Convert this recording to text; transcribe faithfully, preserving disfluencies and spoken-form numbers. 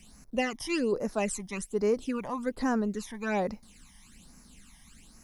That too, if I suggested it, he would overcome and disregard.